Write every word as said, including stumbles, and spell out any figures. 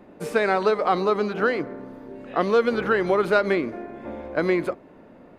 saying I live, I'm living the dream. I'm living the dream. What does that mean? That means